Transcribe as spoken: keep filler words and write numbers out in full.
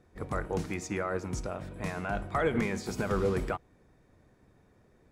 apart old V C Rs and stuff, and that part of me has just never really gone